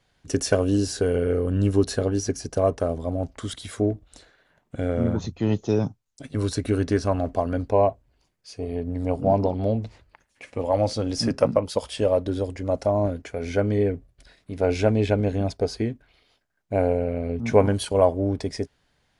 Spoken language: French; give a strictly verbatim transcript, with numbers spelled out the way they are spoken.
Qualité de service, euh, au niveau de service, et cetera, tu as vraiment tout ce qu'il faut. Euh, Niveau sécurité. Niveau sécurité, ça, on n'en parle même pas. C'est numéro un dans le monde. Tu peux vraiment se- laisser ta Mhm. femme sortir à deux heures du matin. euh, Tu vas jamais, il va jamais, jamais rien se passer. Euh, tu vois, Mhm. même sur la route, et cetera.